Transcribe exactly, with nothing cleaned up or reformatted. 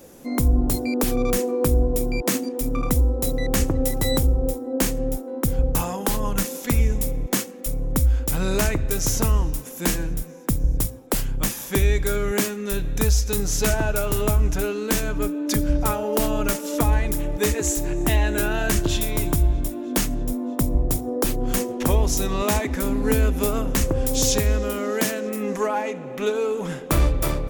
I wanna feel like there's something, a figure in the distance that I long to live up to. I wanna find this energy, pulsing like a river, shimmering bright blue.